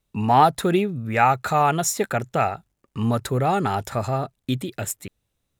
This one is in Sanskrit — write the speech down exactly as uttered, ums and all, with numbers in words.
माथुरिव्याखानस्य कर्ता मथुरानाथः इति अस्ति।